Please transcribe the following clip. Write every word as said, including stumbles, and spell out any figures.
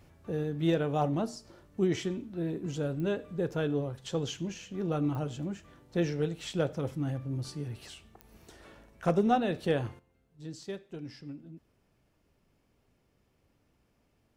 bir yere varmaz. Bu işin üzerinde detaylı olarak çalışmış, yıllarını harcamış tecrübeli kişiler tarafından yapılması gerekir. Kadından erkeğe cinsiyet dönüşümünün